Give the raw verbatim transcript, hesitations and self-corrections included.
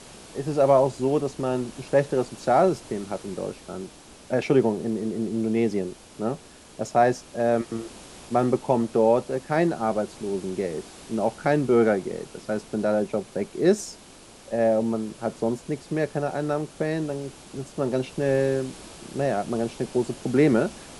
ist es aber auch so, dass man ein schlechteres Sozialsystem hat in Deutschland. Äh, Entschuldigung, in, in, in Indonesien. Ne? Das heißt, ähm, man bekommt dort äh, kein Arbeitslosengeld und auch kein Bürgergeld. Das heißt, wenn da der Job weg ist äh, und man hat sonst nichts mehr, keine Einnahmenquellen, dann sitzt man ganz schnell, naja, hat man ganz schnell große Probleme.